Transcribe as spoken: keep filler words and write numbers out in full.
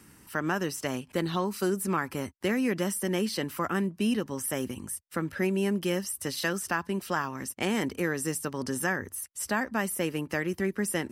For Mother's Day, then Whole Foods Market. They're your destination for unbeatable savings. From premium gifts to show-stopping flowers and irresistible desserts. Start by saving thirty-three percent